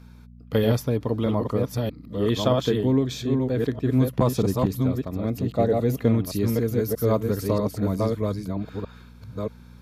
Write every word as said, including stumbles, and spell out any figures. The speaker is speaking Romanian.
Păi asta e problema cu viața. Iei șapte goluri și efectiv nu-ți pasă de chestia asta. În momentul în care vezi că nu ți iese, vezi că adversarul, cum a zis Vlad,